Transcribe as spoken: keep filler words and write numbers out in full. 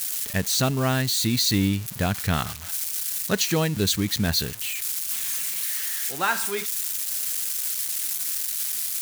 at sunrise c c dot com. Let's join this week's message. Well, last week,